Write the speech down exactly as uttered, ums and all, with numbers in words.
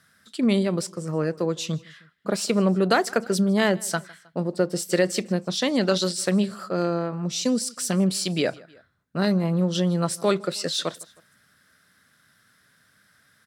Я бы сказала, это очень красиво наблюдать, как изменяется вот это стереотипное отношение даже самих э, мужчин к самим себе. Да, они уже не настолько все шварц.